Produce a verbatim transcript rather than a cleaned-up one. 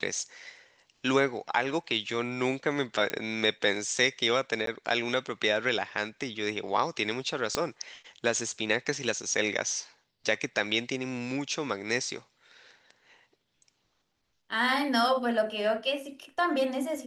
Entonces, luego, algo que yo nunca me, pa- me pensé que iba a tener alguna propiedad relajante y yo dije, wow, tiene mucha razón. Las espinacas y las acelgas, ya que también tienen mucho magnesio. Ay, no, pues lo que veo que sí que también necesito